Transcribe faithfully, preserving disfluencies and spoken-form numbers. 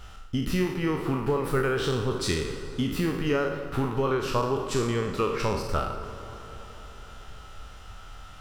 ইথিওপীয় football federation হচ্ছে ইথিওপিয়ার ফুটবলের সর্বোচ্চ নিয়ন্ত্রক সংস্থা।